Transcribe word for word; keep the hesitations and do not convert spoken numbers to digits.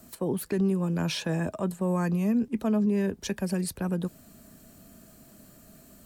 uwzględniło nasze odwołanie i ponownie przekazali sprawę do